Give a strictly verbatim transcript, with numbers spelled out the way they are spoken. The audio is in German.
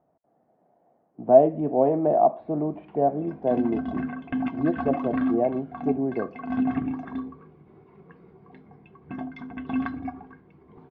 weil die Räume absolut steril sein müssen, wird der Verkehr nicht geduldet.